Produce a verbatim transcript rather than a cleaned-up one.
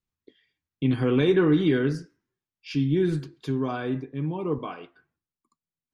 In her later years, she used to ride a motorbike.